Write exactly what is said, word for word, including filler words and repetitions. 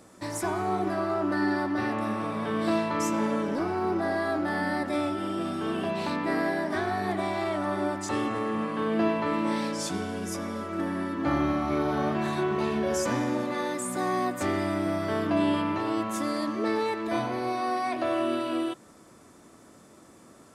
そのままでそのままで流れ落ちる雫も目をそらさずに見つめて